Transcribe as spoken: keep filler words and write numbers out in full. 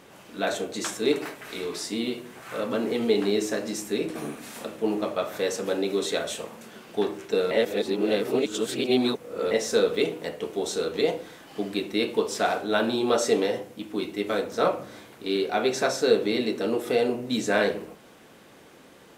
relation district et aussi euh, mener sa district pour nous capable faire sa négociation. Côté un survey, un topo survey pour guetter côté ça l'anima semaine, il peut être par exemple et avec sa survey l'État nous fait un design.